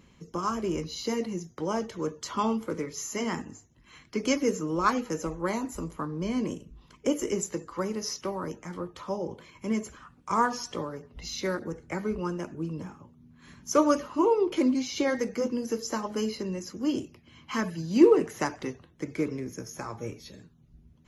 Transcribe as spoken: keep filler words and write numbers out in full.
his body and shed his blood to atone for their sins, to give his life as a ransom for many. It is the greatest story ever told, and it's our story to share it with everyone that we know. So with whom can you share the good news of salvation this week? Have you accepted the good news of salvation?